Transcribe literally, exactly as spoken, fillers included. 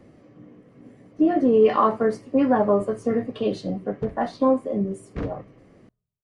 D O D offers three levels of certification for professionals in this field.